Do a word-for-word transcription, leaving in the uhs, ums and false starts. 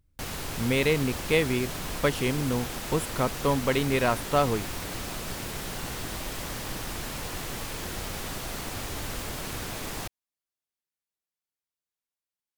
ਮੇਰੇ ਨਿੱਕੇ ਵੀਰ ਭਸ਼ਿਮ ਨੂੰ ਉਸ ਖਤ ਤੋਂ ਬੜੀ ਨਿਰਾਸਤਾ ਹੋਈ.